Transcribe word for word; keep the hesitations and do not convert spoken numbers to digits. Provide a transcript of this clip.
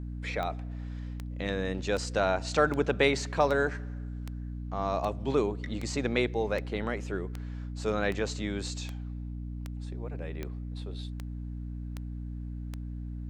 shop. And then just uh, started with the base color uh, of blue. You can see the maple that came right through. So then I just used, let's see, what did I do? This was